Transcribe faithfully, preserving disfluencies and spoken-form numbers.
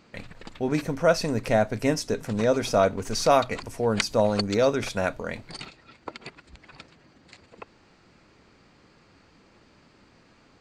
We'll be compressing the cap against it from the other side with the socket before installing the other snap ring.